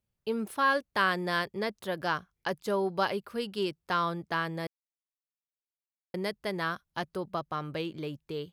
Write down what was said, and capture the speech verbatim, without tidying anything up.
ꯏꯝꯐꯥꯜ ꯇꯥꯟꯅ ꯅꯠꯇ꯭ꯔꯒ ꯑꯆꯧꯕ ꯑꯩꯈꯣꯏꯒꯤ ꯇꯥꯎꯟ ꯇꯥꯟꯅ ꯅꯠꯇꯅ ꯑꯇꯣꯞꯄ ꯄꯥꯝꯕꯩ ꯂꯩꯇꯦ꯫